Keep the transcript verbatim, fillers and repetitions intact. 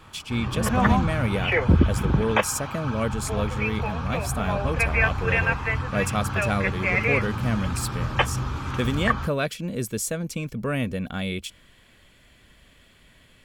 just behind Marriott as the world's second largest luxury and lifestyle hotel operator, writes hospitality reporter Cameron Spence. The Vignette Collection is the seventeenth brand in I H